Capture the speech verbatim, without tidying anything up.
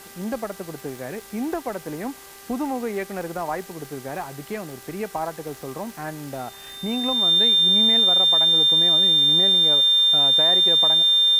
இந்த படத்தை கொடுத்துருக்காரு. இந்த படத்துலையும் புதுமுக இயக்குனருக்கு தான் வாய்ப்பு கொடுத்துருக்காரு. அதுக்கே வந்து ஒரு பெரிய பாராட்டுகள் சொல்கிறோம். அண்ட் நீங்களும் வந்து இனிமேல் வர்ற படங்களுக்குமே வந்து நீங்கள் இனிமேல் நீங்கள் தயாரிக்கிற படங்கள்